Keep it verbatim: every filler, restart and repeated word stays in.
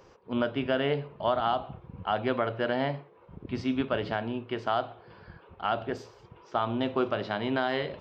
उन्नति करे और आप आगे बढ़ते रहें। किसी भी परेशानी के साथ आपके सामने कोई परेशानी ना आए।